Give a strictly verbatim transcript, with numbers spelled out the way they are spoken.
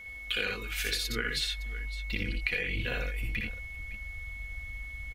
Trail Festivals, die Michaela in